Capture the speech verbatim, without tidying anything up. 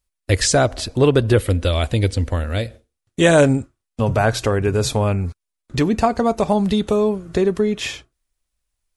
except a little bit different, though. I think it's important, right? Yeah, and a little backstory to this one. Did we talk about the Home Depot data breach?